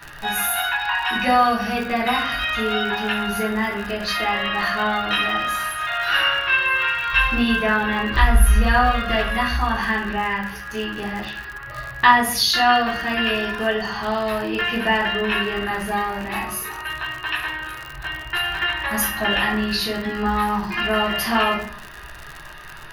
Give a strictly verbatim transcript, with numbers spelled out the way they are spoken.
گاه درختی روز مرگش در بهار است. میدانم از یادت نخواهم رفت دیگر، از شاخه گلهایی که بر روی مزار است. از قرآنی شد ماه را تا